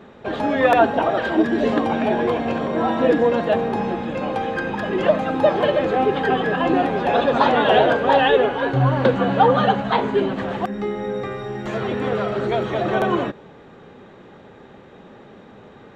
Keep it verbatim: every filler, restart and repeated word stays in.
注意啊，假的，这波呢，咱。 我都开心了。